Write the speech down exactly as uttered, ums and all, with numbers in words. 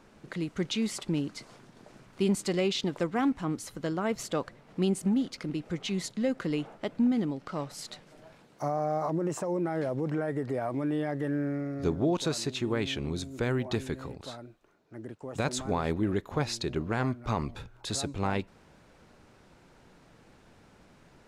locally produced meat. The installation of the ram pumps for the livestock means meat can be produced locally at minimal cost. The water situation was very difficult. That's why we requested a ram pump to supply